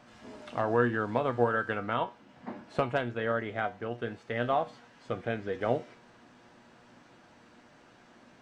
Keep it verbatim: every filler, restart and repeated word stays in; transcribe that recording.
are where your motherboard are going to mount. Sometimes they already have built-in standoffs, sometimes they don't.